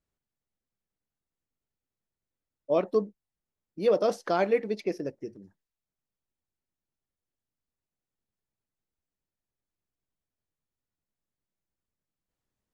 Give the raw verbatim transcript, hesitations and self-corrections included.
और तुम ये बताओ स्कारलेट विच कैसे लगती है तुम्हें?